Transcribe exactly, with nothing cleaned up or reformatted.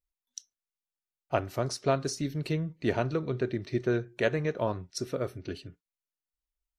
Anfangs plante Stephen King, die Handlung unter dem Titel "Getting It On" zu veröffentlichen.